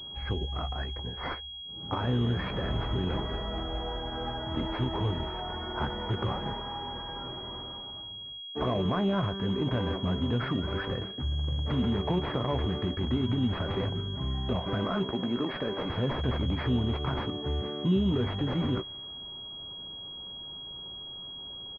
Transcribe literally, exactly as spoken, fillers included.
So Ereignis. Iris stands reloaded. Die Zukunft hat begonnen. Frau Meier hat im Internet mal wieder Schuhe bestellt, die ihr kurz darauf mit D P D geliefert werden. Doch beim Anprobieren stellt sie fest, dass ihr die Schuhe nicht passen. Nun möchte sie ihre